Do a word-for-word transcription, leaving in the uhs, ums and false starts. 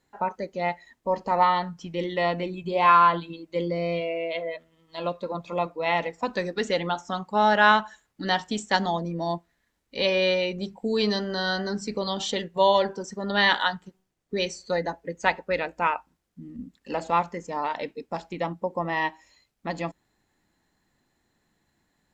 parte che porta avanti del- degli ideali, delle eh, lotte contro la guerra, il fatto che poi sia rimasto ancora un artista anonimo e di cui non, non si conosce il volto, secondo me anche questo è da apprezzare, che poi in realtà mh, la sua arte sia, è, è partita un po' come, immagino,